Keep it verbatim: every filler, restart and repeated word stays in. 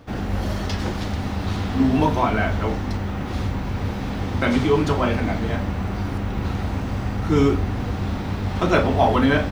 รู้มาก่อนแหละแต่แต่ไม่คิดว่ามันจะไวขนาดนี้คือถ้าเกิดผมออกวันนี้